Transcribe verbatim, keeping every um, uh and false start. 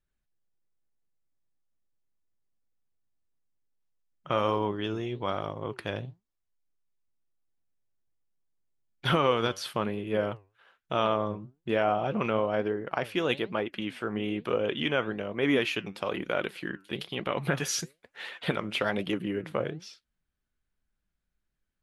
Oh, really? Wow. Okay. Oh, that's funny. Yeah. Um, yeah, I don't know either. I feel like it might be for me, but you never know. Maybe I shouldn't tell you that if you're thinking about medicine and I'm trying to give you advice.